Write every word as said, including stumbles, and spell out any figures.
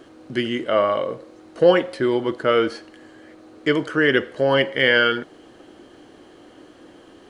the uh, point tool because it will create a point, and